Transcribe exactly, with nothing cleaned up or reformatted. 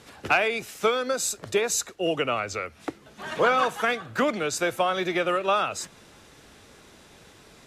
A thermos desk organiser. Well, thank goodness they're finally together at last.